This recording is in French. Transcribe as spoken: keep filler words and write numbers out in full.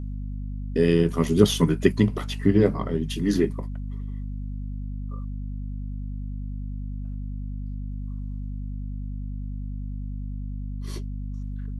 Et enfin, je veux dire, ce sont des techniques particulières à utiliser, quoi.